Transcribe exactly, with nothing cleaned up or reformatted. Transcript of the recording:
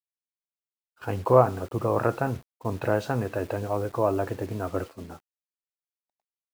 Jainkoa natura horretan kontraesan eta etengabeko aldaketekin agertzen da.